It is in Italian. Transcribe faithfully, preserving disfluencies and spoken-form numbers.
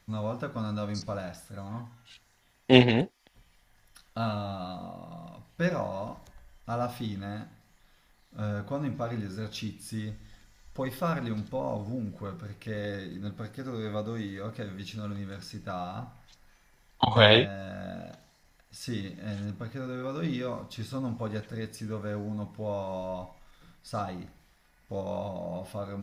una volta quando andavo in palestra, no? Mhm. Ah, però alla fine, eh, quando impari gli esercizi, puoi farli un po' ovunque, perché nel parchetto dove vado io, che è vicino all'università, Ok. eh, sì, eh, nel parchetto dove vado io ci sono un po' di attrezzi dove uno può, sai, può fare